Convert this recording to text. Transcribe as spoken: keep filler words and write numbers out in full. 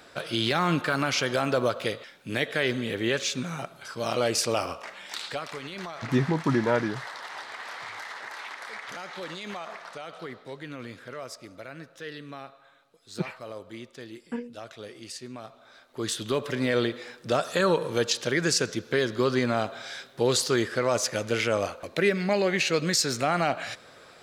I Janka naše Gandabake, neka im je vječna hvala i slava. Kako njima... Dijemo kulinariju. Kako njima, tako i poginulim hrvatskim braniteljima, zahvala obitelji, dakle i svima koji su doprinijeli da evo već trideset pet godina postoji Hrvatska država. Prije malo više od mjesec dana